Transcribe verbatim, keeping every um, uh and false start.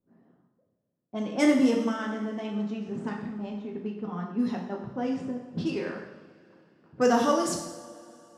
An enemy of mine, in the name of Jesus, I command you to be gone. You have no place here. For the Holy Spirit